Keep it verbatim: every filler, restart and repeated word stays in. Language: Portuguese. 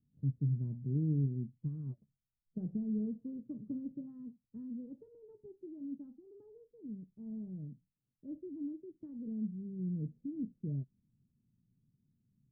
conservador e tal. Só que aí eu fui, comecei a, a ver, eu também não pesquisei muito a fundo, mas assim, é, eu sigo muito Instagram de notícia.